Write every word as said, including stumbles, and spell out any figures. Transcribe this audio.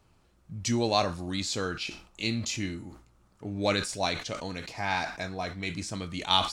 do a lot of research into what it's like to own a cat and like maybe some of the obstacles